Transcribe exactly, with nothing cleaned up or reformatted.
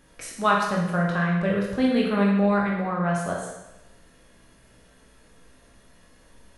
watched them for a time, but it was plainly growing more and more restless.